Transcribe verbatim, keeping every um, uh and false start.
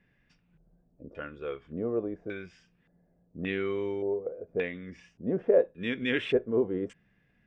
in terms of new releases, new things, new shit, new new shit movies.